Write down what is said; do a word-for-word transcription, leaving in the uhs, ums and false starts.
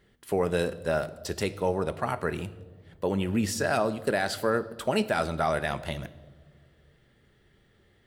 for the, the to take over the property. But when you resell, you could ask for a twenty thousand dollars down payment.